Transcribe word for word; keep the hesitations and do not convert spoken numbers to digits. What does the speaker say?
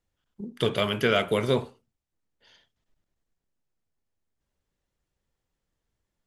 Totalmente de acuerdo.